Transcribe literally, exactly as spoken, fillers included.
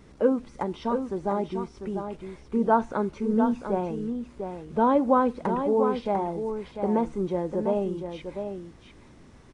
Opes and shots as I do speak, do thus unto me say, thy white and hoary shares, the messengers of age.